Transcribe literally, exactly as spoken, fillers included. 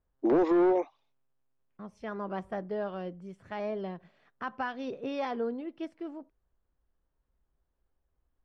Bonjour. Ancien ambassadeur euh, d'Israël à Paris et à l'ONU. Qu'est-ce que vous